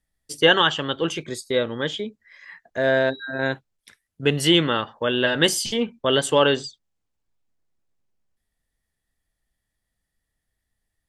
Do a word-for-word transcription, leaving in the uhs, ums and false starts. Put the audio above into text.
كريستيانو عشان ما تقولش كريستيانو، ماشي. آه آه، بنزيما ولا ميسي ولا سواريز؟